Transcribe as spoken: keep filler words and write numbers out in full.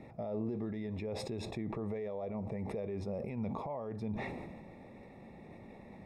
uh, liberty and justice to prevail. I don't think that is uh, in the cards. And